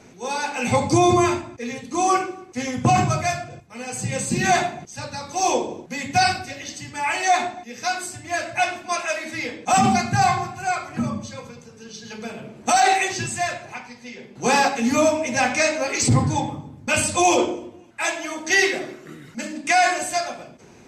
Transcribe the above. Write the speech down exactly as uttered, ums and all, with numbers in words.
والحكومة اللي تكون في بروباغندا أنا سياسية ستقوم بتغطية اجتماعية ل خمسمائة ألف مرأة ريفية. هم قدامهم التراب اليوم مشاو في الجبانة. هاي الإنجازات الحقيقية. واليوم إذا كان رئيس حكومة مسؤول أن يقيل من كان سببا